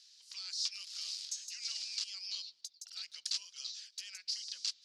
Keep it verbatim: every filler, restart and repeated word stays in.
Fly snooker. You know me, I'm up like a booger. Then I treat the